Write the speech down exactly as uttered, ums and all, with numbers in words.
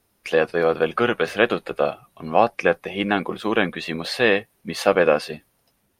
Vaatlejad võivad veel kõrbes redutada, on vaatlejate hinnangul suurem küsimus see, mis saab edasi.